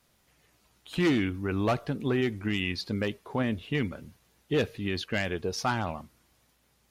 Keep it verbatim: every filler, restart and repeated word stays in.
Q reluctantly agrees to make Quinn human if he is granted asylum.